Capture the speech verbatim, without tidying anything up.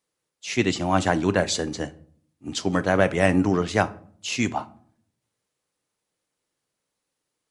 去的情况下有点深沉，你出门在外别让人录着像，去吧。